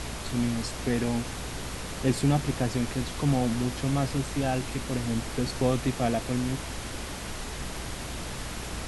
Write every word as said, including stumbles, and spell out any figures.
Estados Unidos, pero es una aplicación que es como mucho más social que, por ejemplo, Spotify, Apple Music.